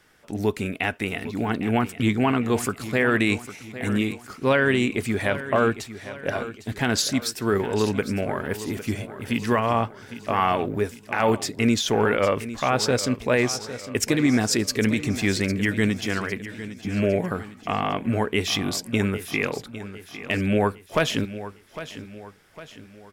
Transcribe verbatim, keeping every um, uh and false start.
looking at the end. You want you want you want to go for clarity, and you clarity if you have art, uh, it kind of seeps through a little bit more. If if you if you draw uh, without any sort of process in place, it's going to be messy. It's going to be confusing. You're going to generate more uh, more issues in the field and more questions.